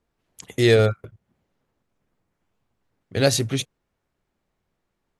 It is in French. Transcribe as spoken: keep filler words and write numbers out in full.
Et, euh, mais là, c'est plus.